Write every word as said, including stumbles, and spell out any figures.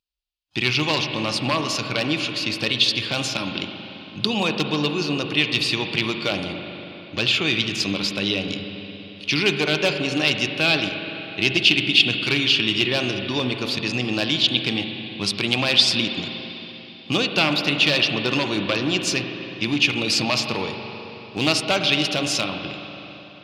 Переживал, что у нас мало сохранившихся исторических ансамблей. Думаю, это было вызвано прежде всего привыканием. Большое видится на расстоянии. В чужих городах, не зная деталей, ряды черепичных крыш или деревянных домиков с резными наличниками воспринимаешь слитно. Но и там встречаешь модерновые больницы и вычурные самострои. У нас также есть ансамбли.